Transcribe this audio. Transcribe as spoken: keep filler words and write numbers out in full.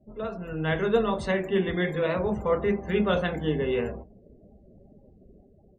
Plus nitrogen oxide की limit जो है वो तैंतालीस परसेंट की गई है।